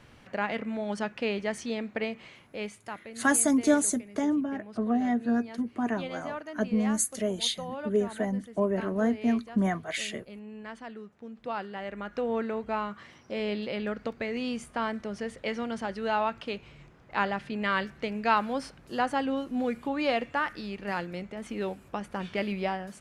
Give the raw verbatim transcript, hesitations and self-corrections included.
Fast until September, there were two parallel administrations with an overlapping membership. Una salud puntual, la dermatóloga, el, el ortopedista, entonces eso nos ayudaba a que a la final tengamos la salud muy cubierta y realmente ha sido bastante aliviadas.